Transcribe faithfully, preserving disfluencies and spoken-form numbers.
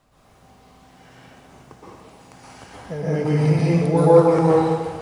And we continue to work